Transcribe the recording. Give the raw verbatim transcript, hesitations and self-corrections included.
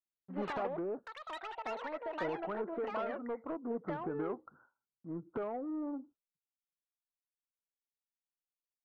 de saber é conhecer mais, é o, meu conhecer mais o meu produto, então... entendeu? Então,